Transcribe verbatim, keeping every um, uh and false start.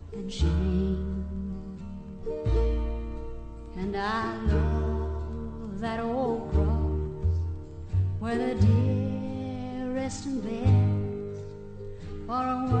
and shame. And I love that old cross where the dearest and best for a